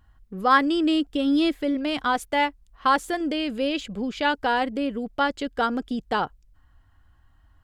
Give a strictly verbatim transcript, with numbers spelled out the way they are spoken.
वानी ने केइयें फिल्में आस्तै हासन दे वेश भूषाकार दे रूपा च कम्म कीता।